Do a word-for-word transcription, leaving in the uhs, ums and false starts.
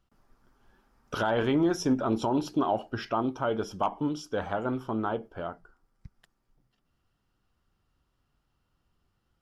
Drei Ringe sind ansonsten auch Bestandteil des Wappens der Herren von Neipperg.